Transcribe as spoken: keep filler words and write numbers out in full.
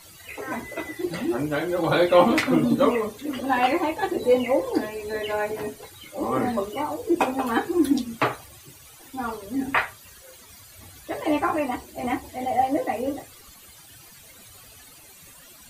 Anh thấy nó phải có tốt luôn. Này thấy có thịt tiên uống rồi rồi rồi. Uống mừng có uống thịt tiên không mà. Ngon vậy hả? Chấm đây này có đây nè, đây nè, đây này đây nước này nước này.